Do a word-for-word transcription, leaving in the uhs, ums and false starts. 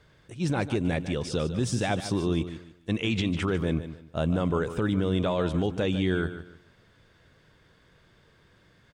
He's not getting that deal. So this is absolutely an agent-driven uh, number at thirty million dollars, multi-year.